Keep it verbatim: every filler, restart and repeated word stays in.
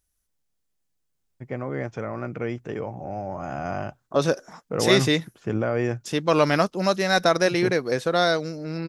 Es que no, que cancelaron una entrevista y yo, oh, ah. O sea, Pero sí, bueno, sí, si es la vida. sí, por lo menos uno tiene la tarde libre. Eso era un, un